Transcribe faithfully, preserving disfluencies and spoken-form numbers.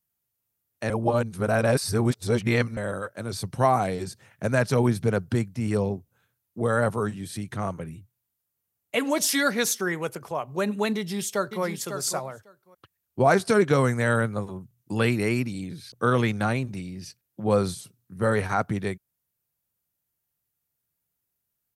and one Venegas, it was a game there and a surprise, and that's always been a big deal wherever you see comedy. And what's your history with the club? When when did you start did going you start to the cellar? Well, I started going there in the late eighties, early nineties. Was very happy to